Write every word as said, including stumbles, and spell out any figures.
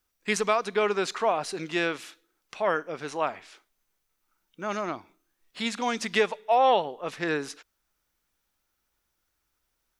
He's about to go to this cross and give part of his life. No, no, no. He's going to give all of his